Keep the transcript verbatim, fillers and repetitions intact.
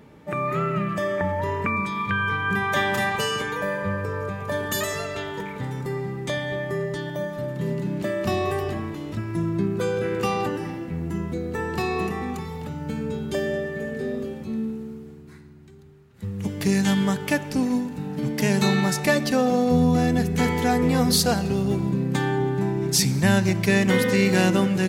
Queda más que tú, no quedo más que yo en este extraño salón, sin nadie que nos diga dónde